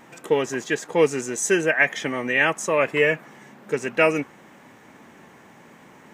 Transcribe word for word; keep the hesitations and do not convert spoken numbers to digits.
causes just causes a scissor action on the outside here, because it doesn't